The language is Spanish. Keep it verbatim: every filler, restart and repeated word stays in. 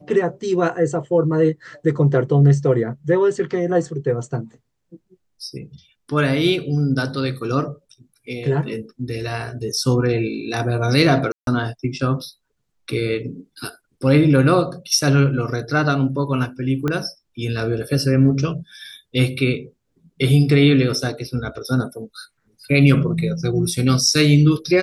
creativa esa forma de, de contar toda una historia. Debo decir que la disfruté bastante. Sí. Por ahí un dato de color eh, claro. de, de la, de, sobre el, la verdadera persona de Steve Jobs, que por ahí lo, lo quizás lo, lo retratan un poco en las películas y en la biografía se ve mucho, es que es increíble, o sea, que es una persona, fue un genio porque revolucionó seis industrias